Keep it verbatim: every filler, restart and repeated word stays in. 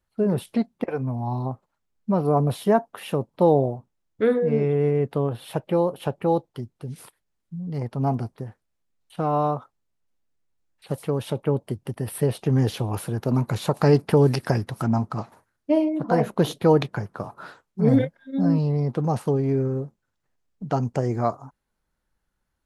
そういうの仕切ってるのは、まずあの市役所と、うん。えっと、社協、社協って言って、えっと、なんだって、社、社協、社協って言ってて、正式名称忘れた、なんか社会協議会とかなんか、えー、社会はい。福祉協議会か。うん。ねえっと、まあそういう団体が、